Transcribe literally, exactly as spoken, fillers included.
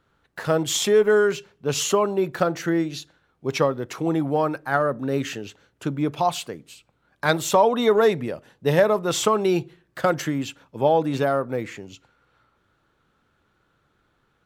considers the Sunni countries, which are the twenty-one Arab nations, to be apostates. And Saudi Arabia, the head of the Sunni countries of all these Arab nations,